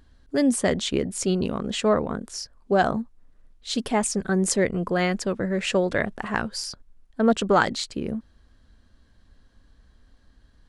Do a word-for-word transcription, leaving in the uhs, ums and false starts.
Lynn said she had seen you on the shore once. Well, she cast an uncertain glance over her shoulder at the house. I'm much obliged to you.